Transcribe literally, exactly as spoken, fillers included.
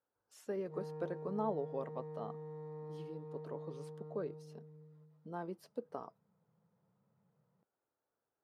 Це якось переконало Горвата, й він потроху заспокоївся. Навіть спитав: